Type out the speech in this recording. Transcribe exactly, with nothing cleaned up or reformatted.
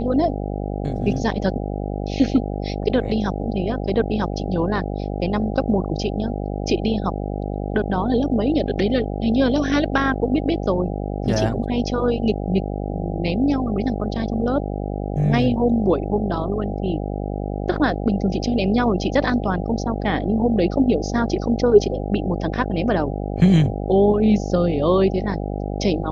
luôn ấy. Ừ. Nghịch dại thật. Cái đợt đi học cũng thế á, cái đợt đi học chị nhớ là cái năm cấp một của chị nhá, chị đi học đợt đó là lớp mấy nhỉ? Đợt đấy là hình như là lớp hai, lớp ba cũng biết biết rồi. Thì dạ. chị cũng hay chơi nghịch nghịch ném nhau với thằng con trai trong lớp. Ừ. Ngay hôm buổi hôm đó luôn thì tức là bình thường chị chơi ném nhau thì chị rất an toàn không sao cả, nhưng hôm đấy không hiểu sao chị không chơi, chị lại bị một thằng khác ném vào đầu. Ừ. Ôi giời ơi, thế là chảy máu